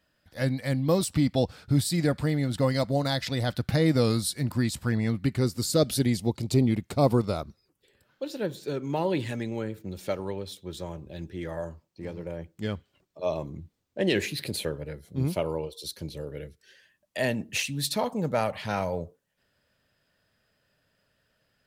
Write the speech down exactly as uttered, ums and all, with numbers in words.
And and most people who see their premiums going up won't actually have to pay those increased premiums because the subsidies will continue to cover them. What is it? Uh, Molly Hemingway from The Federalist was on N P R the other day. Yeah. Um, and, you know, she's conservative. Mm-hmm. The Federalist is conservative. And she was talking about how